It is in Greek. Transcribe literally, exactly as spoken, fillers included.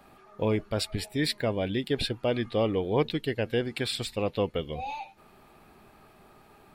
Ο υπασπιστής καβαλίκεψε πάλι το άλογο του και κατέβηκε στο στρατόπεδο.